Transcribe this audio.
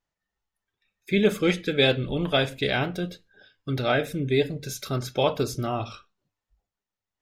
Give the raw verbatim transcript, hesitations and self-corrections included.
Viele Früchte werden unreif geerntet und reifen während des Transportes nach.